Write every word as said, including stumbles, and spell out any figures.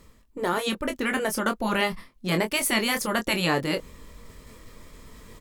நான் எப்படி திருடனை சுட போறேன்? எனக்கே சரியா சுட தெரியாது.